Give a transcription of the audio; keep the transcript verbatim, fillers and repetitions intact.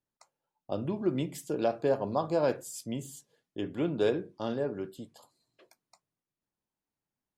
En double mixte, la paire Margaret Smith et Blundell enlève le titre.